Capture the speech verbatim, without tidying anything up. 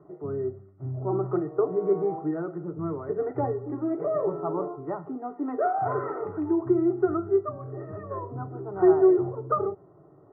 Pues, ¿jugamos con esto? Ey, ey, ey, cuidado que eso es nuevo, ¿eh? ¡Que se me cae! ¡Que se me cae! Por favor, cuidado. Que no se me... ¡Ay, no, que esto! ¡Lo siento muchísimo! No pasa nada.